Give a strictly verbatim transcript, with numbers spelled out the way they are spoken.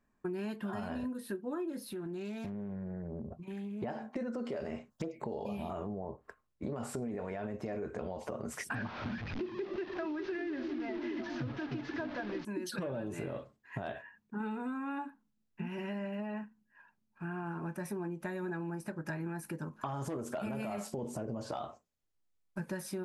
ね、トレーニンはグすごいですよい。うーね。ん。やねってる時はね、結構、え、あ、もう、今すぐにでもやめてやるって思ってたんですけど。え面白いですね。相当きつかったんですね、そそうなんですれはね。よ。はい。ああ、ええ、ああ、私も似たような思いしたことありますけど、ああ、そうですか。なんかスええ、ポーツされてました？私